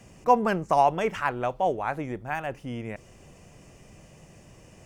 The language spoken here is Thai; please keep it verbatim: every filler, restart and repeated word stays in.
ก็มันซ้อมไม่ทันแล้วเปล่าวะสี่สิบห้านาทีเนี่ย